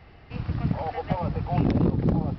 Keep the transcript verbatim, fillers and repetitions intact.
Ocupa la segunda, ocupa la